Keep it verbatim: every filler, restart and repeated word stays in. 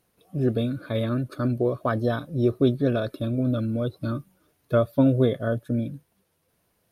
日本海洋船舶画家以绘制了天宫的模像的峰绘而知名。